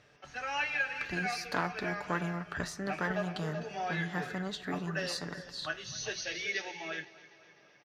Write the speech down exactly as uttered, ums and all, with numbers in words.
Please stop the recording or pressing the button again when you have finished reading the sentence.